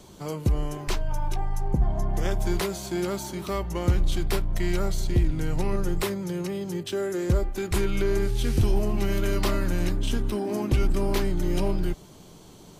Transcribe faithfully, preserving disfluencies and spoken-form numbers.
ਹਵਾ ਮੈਂ ਤੇ ਦੱਸਿਆ ਸੀ ਖਾਬਾਂ ਚ ਤੱਕਿਆ ਸੀ ਲੈ ਹੁਣ ਦਿਨ ਵੀ ਨੀ ਚੜਿਆ ਤੇ ਦਿਲ ਚ ਤੂੰ ਮੇਰੇ ਮਨ ਚ ਤੂੰ ਜਦੋਂ ਹੀ ਨੀ ਹੁੰਦੀ